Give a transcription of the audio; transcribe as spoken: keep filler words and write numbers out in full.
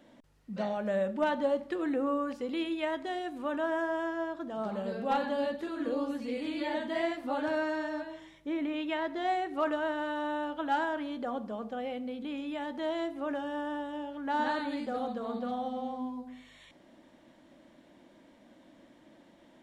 Dans le bois de Toulouse, il y a des voleurs. Dans, Dans le bois de Toulouse, il y a des voleurs. Il y a des voleurs, la ridondondrène, il y a des voleurs, la ridondondon.